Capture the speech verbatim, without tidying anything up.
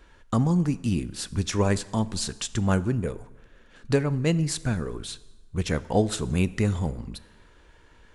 Among the eaves which rise opposite to my window, there are many sparrows which have also made their homes.